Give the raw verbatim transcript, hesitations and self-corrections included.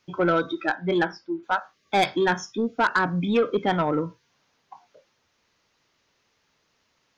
ecologica della stufa è la stufa a bioetanolo.